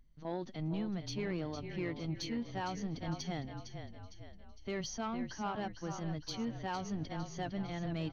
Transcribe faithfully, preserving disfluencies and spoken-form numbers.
Old and new material appeared in two thousand ten. Their song Caught Up was in the two thousand seven anime